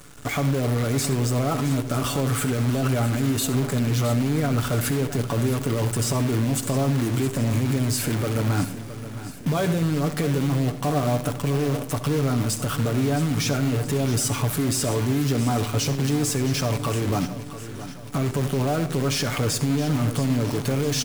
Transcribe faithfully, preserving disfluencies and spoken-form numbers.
يحذر رئيس الوزراء من التأخر في الإبلاغ عن أي سلوك إجرامي على خلفية قضية الاغتصاب المفترض لبريتاني هيجنز في البرلمان. بايدن يؤكد أنه قرأ تقرير تقريرا استخباريا بشأن اغتيال الصحفي السعودي جمال خاشقجي سينشر قريبا. البرتغال ترشح رسميا أنطونيو غوتيريش